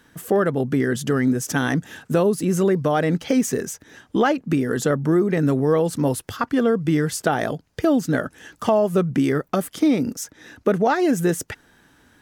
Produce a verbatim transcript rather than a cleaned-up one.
affordable beers during this time, those easily bought in cases. Light beers are brewed in the world's most popular beer style, Pilsner, called the beer of kings. But why is this